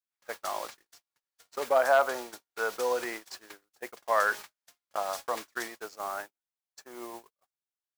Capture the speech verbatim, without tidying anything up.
technologies. So by having the ability to take apart uh, from three D design to